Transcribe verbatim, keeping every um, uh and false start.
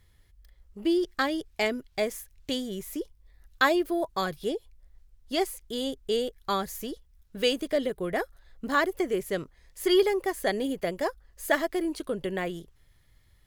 BIMS TEC, IORA, ఎస్ఎఎఆర్సి వేదికల్లో కూడా భారతదేశం, శ్రీలంక సన్నిహితంగా సహకరించుకుంటున్నాయి.